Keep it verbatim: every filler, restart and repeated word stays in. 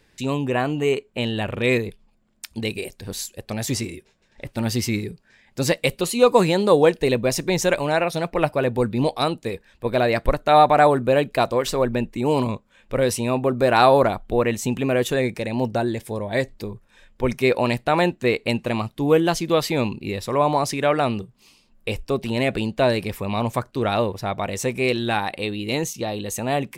grande en las redes de que esto, es, esto no es suicidio. Esto no es suicidio. Entonces, esto siguió cogiendo vuelta y les voy a hacer pensar una de las razones por las cuales volvimos antes. Porque la diáspora estaba para volver el catorce o el veintiuno, pero decidimos volver ahora por el simple mero hecho de que queremos darle foro a esto. Porque honestamente, entre más tú ves la situación, y de eso lo vamos a seguir hablando, esto tiene pinta de que fue manufacturado. O sea, parece que la evidencia y la escena del crimen